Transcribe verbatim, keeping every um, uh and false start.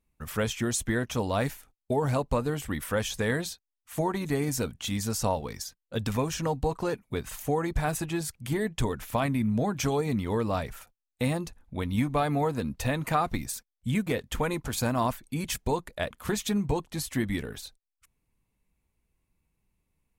Refresh your spiritual life or help others refresh theirs? forty Days of Jesus Always, a devotional booklet with forty passages geared toward finding more joy in your life. And when you buy more than ten copies, you get twenty percent off each book at Christian Book Distributors.